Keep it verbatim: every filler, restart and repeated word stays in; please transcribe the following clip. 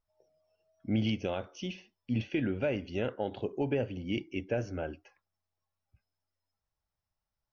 Militant actif, il fait le va-et-vient entre Aubervilliers et Tazmalt.